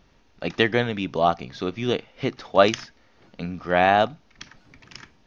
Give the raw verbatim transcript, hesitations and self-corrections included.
Like, they're gonna be blocking. So if you like hit twice and grab,